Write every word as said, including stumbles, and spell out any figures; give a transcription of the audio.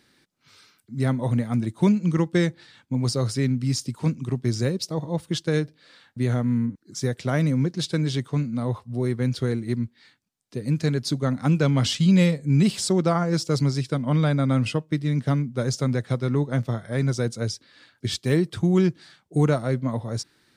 Wir haben auch eine andere Kundengruppe. Man muss auch sehen, wie ist die Kundengruppe selbst auch aufgestellt. Wir haben sehr kleine und mittelständische Kunden auch, wo eventuell eben der Internetzugang an der Maschine nicht so da ist, dass man sich dann online an einem Shop bedienen kann. Da ist dann der Katalog einfach einerseits als Bestelltool oder eben auch als